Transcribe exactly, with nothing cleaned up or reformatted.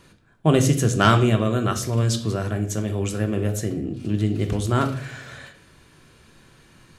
On je síce známy, ale len na Slovensku, za hranicami ho už zrejme viacej ľudí nepozná.